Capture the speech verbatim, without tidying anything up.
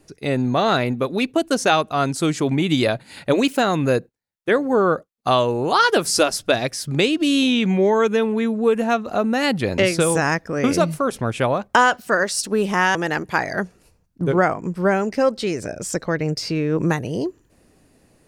in mind, but we put this out on social media, and we found that there were a lot of suspects, maybe more than we would have imagined. Exactly. So who's up first, Marcella? Up first, we have Roman Empire. The- Rome. Rome killed Jesus, according to many.